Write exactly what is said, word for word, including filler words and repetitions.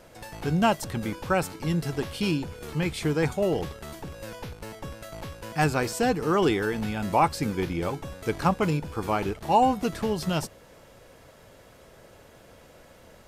The nuts can be pressed into the key to make sure they hold. As I said earlier in the unboxing video, the company provided all of the tools necessary